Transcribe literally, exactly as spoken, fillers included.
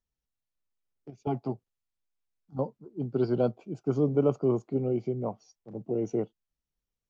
exacto. No, impresionante. Es que son de las cosas que uno dice, no, esto no puede ser.